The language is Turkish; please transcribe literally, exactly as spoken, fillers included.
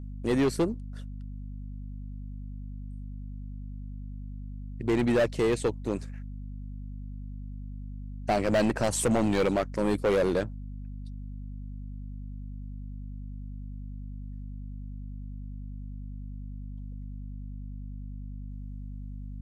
Ne diyorsun? Beni bir daha K'ye soktun. Kanka ben de Kastamonu diyorum, aklıma ilk o geldi.